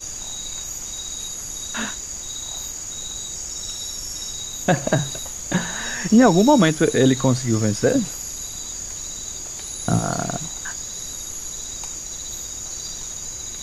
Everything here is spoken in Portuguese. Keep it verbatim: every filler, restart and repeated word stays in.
Em algum momento ele conseguiu vencer? Ah,